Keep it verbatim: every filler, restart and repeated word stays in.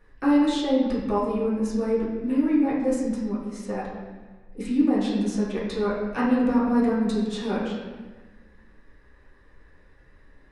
I am ashamed to bother you in this way, but Mary might listen to what you said. If you mentioned the subject to her, I mean about my going to the church,